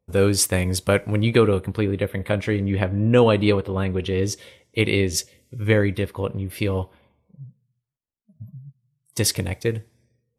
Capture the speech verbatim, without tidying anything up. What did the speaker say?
those things. But when you go to a completely different country and you have no idea what the language is, it is very difficult and you feel disconnected.